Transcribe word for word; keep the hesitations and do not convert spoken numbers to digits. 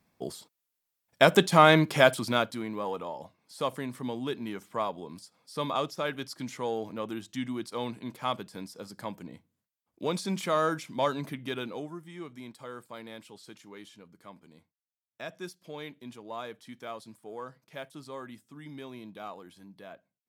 At the time, Katz was not doing well at all, suffering from a litany of problems, some outside of its control and others due to its own incompetence as a company. Once in charge, Martin could get an overview of the entire financial situation of the company. At this point, in July of two thousand four, Katz was already three million dollars in debt,